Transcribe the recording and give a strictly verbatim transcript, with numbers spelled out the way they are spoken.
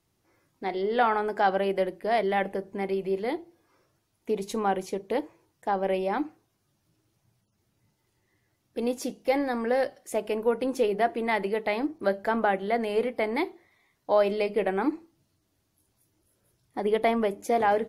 നല്ലോണം ഒന്ന് കവർ ചെയ്തെടുക്കുക. എല്ലായിടത്തും എത്തുന്ന രീതിയിൽ തിരിച്ചു മറിച്ചിട്ട് കവർ ചെയ്യാം. പിന്നെ ചിക്കൻ നമ്മൾ സെക്കൻഡ് കോട്ടിങ് ചെയ്താൽ പിന്നെ അധിക ടൈം വെക്കാൻ പാടില്ല. നേരിട്ട് തന്നെ ഓയിലിലേക്ക് ഇടണം. അധിക ടൈം വെച്ചാൽ ആ ഒരു